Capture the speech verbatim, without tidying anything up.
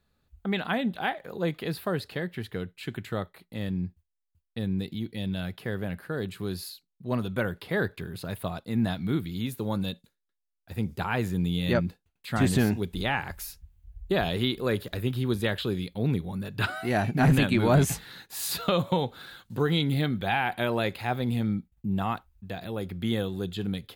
I mean, I I like as far as characters go, Chukatruck in in the in uh, Caravan of Courage was one of the better characters, I thought, in that movie. He's the one that I think dies in the end, yep. trying Too to soon. with the axe. Yeah, he like I think he was actually the only one that died. Yeah, I think he movie. was. So bringing him back, like having him not die, like be a legitimate